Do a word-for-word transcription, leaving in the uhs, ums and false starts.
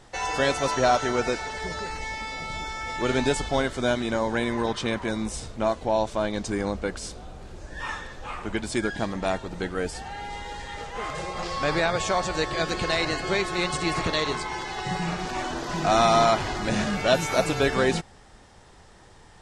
France must be happy with it. Would have been disappointed for them, you know, reigning world champions, not qualifying into the Olympics. But good to see they're coming back with a big race. Maybe have a shot of the, of the Canadians. Briefly introduce the Canadians. Uh, man, that's, that's a big race.